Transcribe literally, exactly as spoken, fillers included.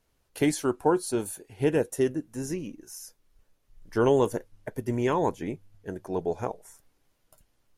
Case reports of hydatid disease. Journal of Epidemiology and Global Health.